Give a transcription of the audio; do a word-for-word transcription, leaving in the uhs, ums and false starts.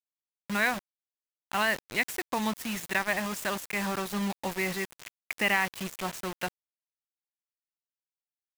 No jo, ale jak si pomocí zdravého selského rozumu ověřit, která čísla jsou ta